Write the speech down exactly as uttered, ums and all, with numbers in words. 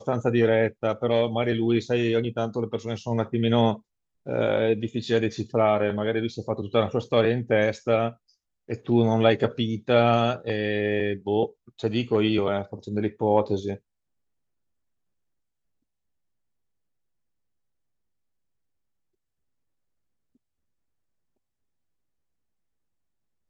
abbastanza diretta, però magari lui, sai, ogni tanto le persone sono un attimino eh, difficili da decifrare, magari lui si è fatto tutta la sua storia in testa e tu non l'hai capita, e boh, cioè dico io, eh, facendo delle ipotesi.